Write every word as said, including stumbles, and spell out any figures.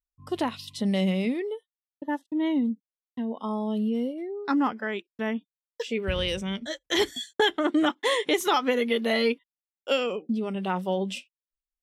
Good afternoon. Good afternoon. How are you? I'm not great today. She really isn't. No, it's not been a good day. Oh, you want to divulge?